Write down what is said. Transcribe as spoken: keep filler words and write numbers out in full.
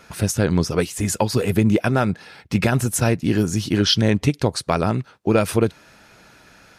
festhalten muss. Aber ich sehe es auch so, ey, wenn die anderen die ganze Zeit ihre sich ihre schnellen TikToks ballern oder vor der